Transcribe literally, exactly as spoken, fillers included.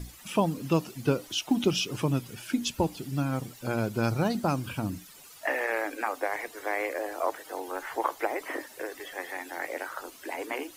van dat de scooters van het fietspad naar uh, de rijbaan gaan? Uh, nou, daar hebben wij uh, altijd al uh, voor gepleit. Uh, dus wij zijn daar erg uh, blij mee.